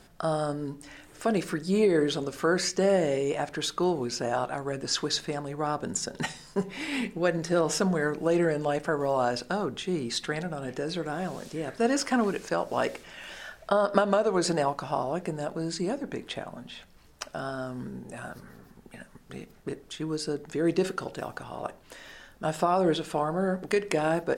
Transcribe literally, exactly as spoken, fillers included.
Um, funny, for years, on the first day after school was out, I read The Swiss Family Robinson. It wasn't until somewhere later in life I realized, oh, gee, stranded on a desert island. Yeah, that is kind of what it felt like. Uh, my mother was an alcoholic, and that was the other big challenge. Um, um, you know, it, it, she was a very difficult alcoholic. My father is a farmer, good guy, but